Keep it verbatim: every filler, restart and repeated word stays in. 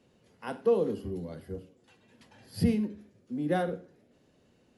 a todos los uruguayos sin mirar